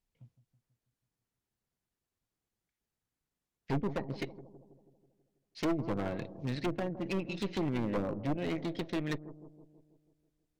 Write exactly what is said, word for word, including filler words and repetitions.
Peki sen şey, şey diyeceğim abi. Müzik Efendi'nin ilk iki filmiyle o. Dün'ün ilk iki filmiyle